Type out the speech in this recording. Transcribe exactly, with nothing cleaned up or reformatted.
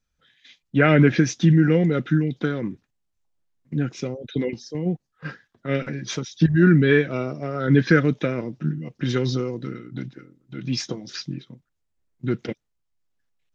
Il y a un effet stimulant, mais à plus long terme. C'est-à-dire que ça entre dans le sang, euh, et ça stimule, mais à, à un effet retard, à, plus- à plusieurs heures de, de- de- de distance, disons, de temps.